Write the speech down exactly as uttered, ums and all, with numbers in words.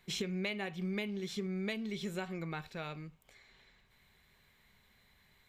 Männer, die männliche, männliche Sachen gemacht haben.